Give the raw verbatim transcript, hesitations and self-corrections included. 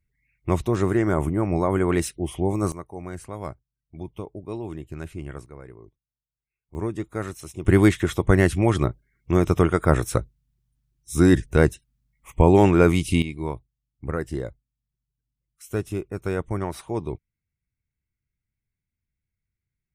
Но в то же время в нем улавливались условно знакомые слова, будто уголовники на фене разговаривают. Вроде кажется с непривычки, что понять можно, но это только кажется. «Зырь, тать! В полон ловите его! Братья!» Кстати, это я понял сходу.